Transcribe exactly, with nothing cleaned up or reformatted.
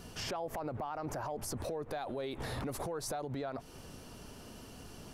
shelf on the bottom to help support that weight. And of course, that'll be on